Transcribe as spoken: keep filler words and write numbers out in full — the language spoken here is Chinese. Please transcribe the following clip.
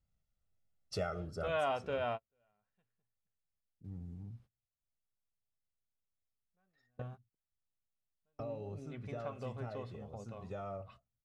加入这样子。对啊，对啊，对啊。嗯。那你呢？哦，我是比较静态一点，我是比较